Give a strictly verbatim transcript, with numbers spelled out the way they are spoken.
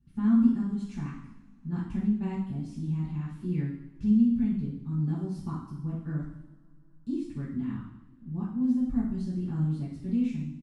found the other's track, not turning back as he had half feared, cleanly printed on level spots of wet earth. Eastward now. What was the purpose of the other's expedition?